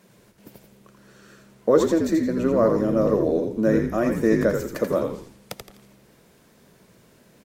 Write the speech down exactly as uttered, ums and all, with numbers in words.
Oes gen ti unrhyw arian ar ôl, neu aeth e gaeth cyfan?